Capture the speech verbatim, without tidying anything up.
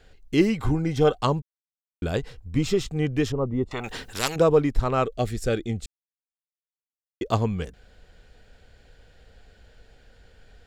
এই ঘূর্ণিঝড় আম্পান মোকাবিলায় বিশেষ নির্দেশনা দিয়েছেন রাঙ্গাবালী থানার অফিসার ইনচার্জ আহমেদ